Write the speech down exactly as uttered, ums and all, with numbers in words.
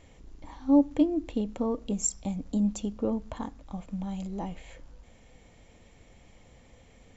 Helping people is an integral part of my life.